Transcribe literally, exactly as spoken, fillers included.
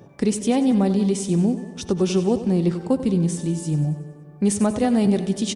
Крестьяне молились ему, чтобы животные легко перенесли зиму. Несмотря на энергетическую